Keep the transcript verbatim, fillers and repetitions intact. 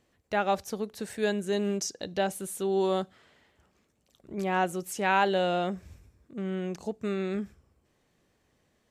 darauf zurückzuführen sind, dass es so ja soziale mh, Gruppen